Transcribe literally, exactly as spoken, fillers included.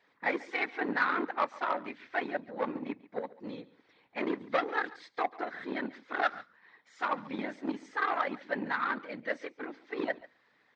Hy sê vanaand al sal die vrye boom nie pot nie en die wingerdstokke geen vrug sal wees nie, sal hy vanaand, en dis die profeet,